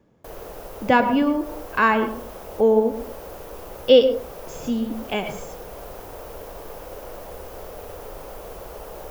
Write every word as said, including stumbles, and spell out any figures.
W I O eight C S.